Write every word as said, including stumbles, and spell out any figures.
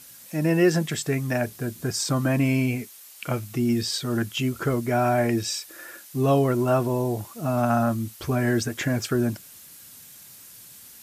And it is interesting that, that, that so many of these sort of JUCO guys, lower level um, players that transfer then